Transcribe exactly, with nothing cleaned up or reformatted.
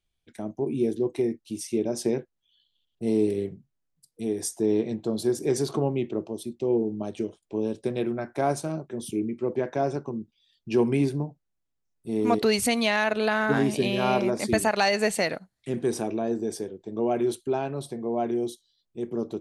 el campo y es lo que quisiera hacer. Eh, este, entonces, ese es como mi propósito mayor, poder tener una casa, construir mi propia casa con yo mismo, Como eh, tú yo diseñarla, eh, diseñarla, sí, empezarla desde cero. empezarla desde cero. Tengo varios planos, tengo varios eh, prototipos